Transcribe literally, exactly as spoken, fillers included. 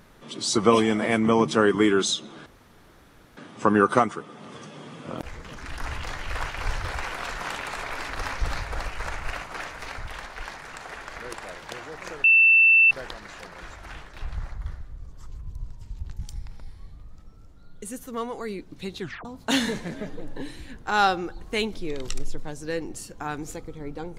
civilian and military leaders from your country. Is this the moment where you pinch yourself? um, thank you, Mister President, um, Secretary Duncan.